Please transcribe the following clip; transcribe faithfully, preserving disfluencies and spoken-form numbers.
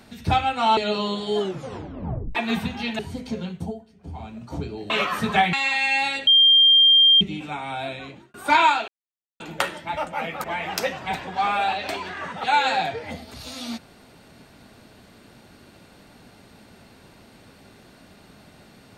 It's coming on. And this engine is thicker than porcupine quill. It's a day. And delay. So, let's pack away, let's pack away. Yeah.